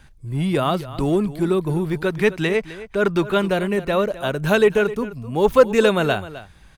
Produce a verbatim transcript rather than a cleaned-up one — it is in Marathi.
मी आज दोन किलो गहू विकत घेतले तर दुकानदाराने त्यावर अर्धा लिटर तूप मोफत दिलं मला.